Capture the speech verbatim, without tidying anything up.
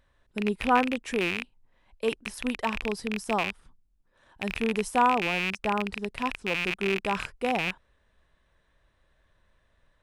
Then he climbed a tree, ate the sweet apples himself, and threw the sour ones down to the cattle of the Gruagach Gaire.